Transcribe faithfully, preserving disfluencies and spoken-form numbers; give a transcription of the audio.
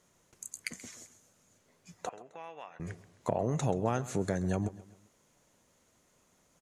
土瓜灣港島灣附近有無